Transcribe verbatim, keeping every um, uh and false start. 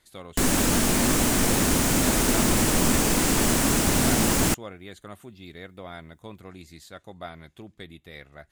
riescono a fuggire, Erdogan contro l'ISIS a Kobane, truppe di terra.